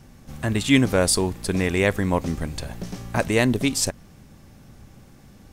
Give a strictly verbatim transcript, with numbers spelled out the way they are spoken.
and is universal to nearly every modern printer. At the end of each section,